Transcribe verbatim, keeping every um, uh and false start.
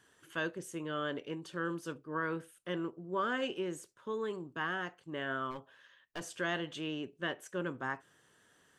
focusing on in terms of growth, and why is pulling back now a strategy that's going to back?